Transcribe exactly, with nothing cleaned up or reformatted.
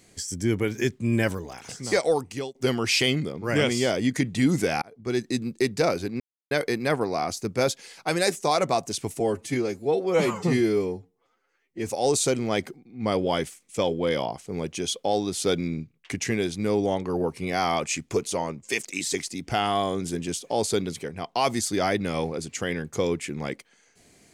to do, but it never lasts. No. Yeah, or guilt them or shame them. Right. Yes. I mean, yeah, you could do that, but it it, it does. It it never lasts. The best. I mean, I've thought about this before too. Like, what would I do if all of a sudden, like, my wife fell way off and like just all of a sudden Katrina is no longer working out. She puts on fifty, sixty pounds and just all of a sudden doesn't care. Now, obviously, I know as a trainer and coach and like